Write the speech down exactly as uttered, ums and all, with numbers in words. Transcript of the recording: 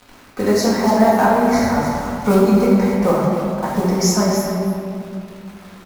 Bydd y tymheredd ar yr uchaf rhwng un deg pedwar ac un deg saith